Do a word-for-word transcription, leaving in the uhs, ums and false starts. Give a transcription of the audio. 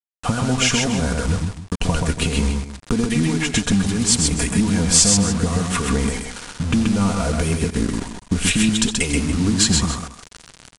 "I am not sure, madam," replied the king, "but if you wish to convince me that you have some regard for me, do not, I beg of you, refuse to aid Bellissima."